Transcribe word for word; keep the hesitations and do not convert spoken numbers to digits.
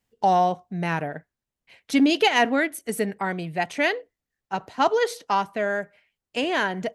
all matter. Jamaica Edwards is an Army veteran, a published author, and